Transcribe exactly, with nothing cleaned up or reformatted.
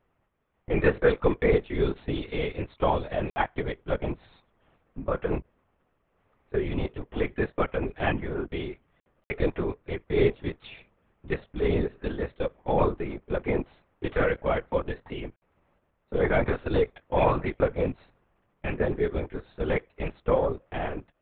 In this welcome page, you will see a install and activate plugins button. So you need to click this button and you will be taken to a page which displays the list of all the plugins which are required for this theme. So we're going to select all the plugins and then we're going to select install and